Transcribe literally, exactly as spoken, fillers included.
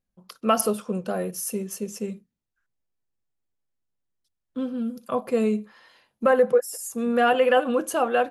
Más os juntáis, sí, sí, sí. Ujú, ok. Vale, pues me ha alegrado mucho hablar